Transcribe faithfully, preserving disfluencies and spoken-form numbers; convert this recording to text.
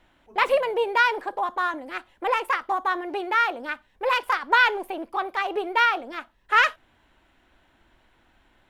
และที่มันบินได้มันคือตัวปลอมหรือไงแมลงสาบตัวปลอมมันบินได้หรือไงแมลงสาบบ้านมึงสิกลไกบินได้หรือไงฮะ